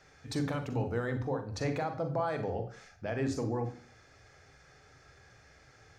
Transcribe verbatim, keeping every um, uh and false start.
Too comfortable, very important. Take out the Bible, that is the world.